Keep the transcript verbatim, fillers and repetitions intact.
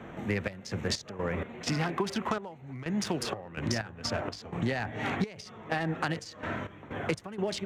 the events of this story. It goes through quite a lot of mental torment yeah. in this episode. Yeah. Yes. Um, and it's it's funny watching